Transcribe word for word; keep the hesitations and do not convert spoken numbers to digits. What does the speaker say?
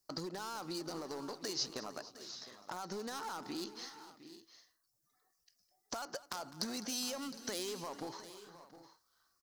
അധുനാപി എന്നുള്ളതുകൊണ്ട് ഉദ്ദേശിക്കുന്നത്. അധുനാപി തദ് അദ്വിതീയം തേ വപു,